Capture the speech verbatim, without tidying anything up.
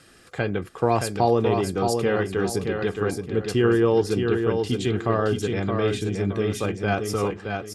kind of cross-pollinating those characters into different materials and different teaching cards and animations and things like that. So